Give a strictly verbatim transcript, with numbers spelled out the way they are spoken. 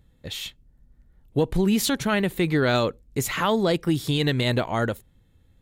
Ish. What police are trying to figure out is how likely he and Amanda are to